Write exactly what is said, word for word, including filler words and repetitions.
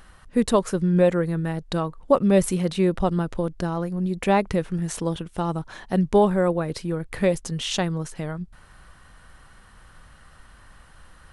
Who talks of murdering a mad dog? What mercy had you upon my poor darling when you dragged her from her slaughtered father and bore her away to your accursed and shameless harem?